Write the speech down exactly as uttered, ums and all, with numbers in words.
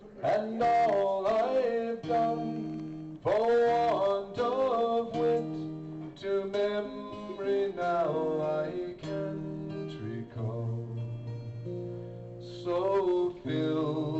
And all I've done for want of wit to memory now I can't recall. So fill